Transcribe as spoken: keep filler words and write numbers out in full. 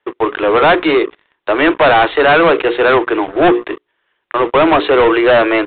porque la verdad que también para hacer algo hay que hacer algo que nos guste, no lo podemos hacer obligadamente.